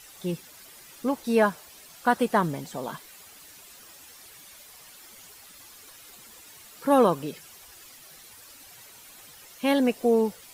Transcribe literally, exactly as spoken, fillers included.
Ki. Lukija Kati Tammensola. Prologi. Helmikuu